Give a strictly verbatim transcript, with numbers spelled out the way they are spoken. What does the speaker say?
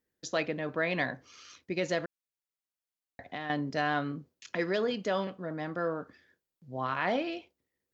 just like a no-brainer because every and um, I really don't remember why